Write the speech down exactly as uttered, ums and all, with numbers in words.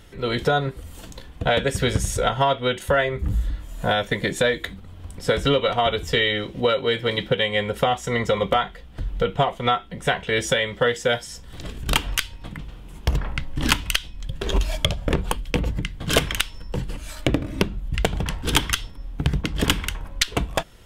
that we've done. Uh, this was a hardwood frame, uh, I think it's oak, so it's a little bit harder to work with when you're putting in the fastenings on the back, but apart from that, exactly the same process.